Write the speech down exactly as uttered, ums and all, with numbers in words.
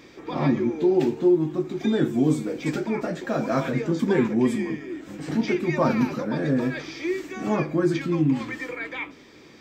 Ah, mano, tô, tô, tô, tô, tô nervoso, velho. Tô até com vontade de cagar, cara. Tô muito nervoso, mano. Puta que pariu, cara. É, é uma coisa que...